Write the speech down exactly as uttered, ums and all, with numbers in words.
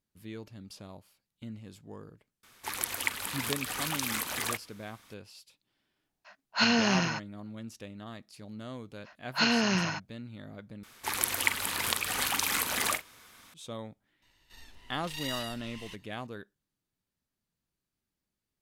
revealed himself in his word. You've been coming to Vista Baptist gathering on Wednesday nights. You'll know that ever since I've been here, I've been... So, as we are unable to gather